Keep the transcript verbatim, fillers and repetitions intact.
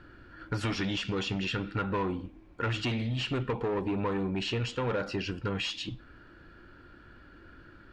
Zużyliśmy osiemdziesiąt naboi. Rozdzieliliśmy po połowie moją miesięczną rację żywności.